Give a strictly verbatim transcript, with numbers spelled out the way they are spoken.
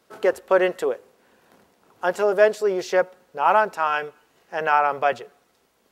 gets put into it, until eventually you ship not on time and not on budget.